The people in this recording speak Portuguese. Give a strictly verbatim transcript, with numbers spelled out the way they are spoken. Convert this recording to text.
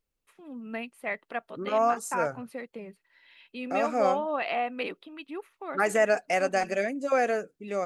fundo, né? Certo? Para poder matar, com Nossa, certeza. E meu aham. avô é meio que mediu força Mas para era, poder era da fazer. grande ou era filhote?